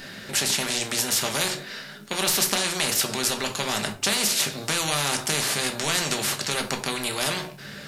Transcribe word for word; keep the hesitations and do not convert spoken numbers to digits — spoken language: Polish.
przedsięwzięć biznesowych po prostu stały w miejscu, były zablokowane. Część była tych błędów, które popełniłem,